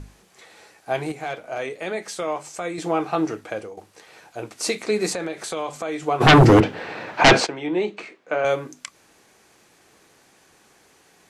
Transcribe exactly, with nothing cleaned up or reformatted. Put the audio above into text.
And he had a M X R Phase one hundred pedal, and particularly this M X R Phase one hundred had some unique um,